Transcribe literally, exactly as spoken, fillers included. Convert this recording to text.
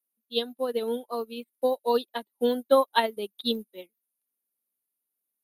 tiempo de un obispo hoy adjunto al de Quimper.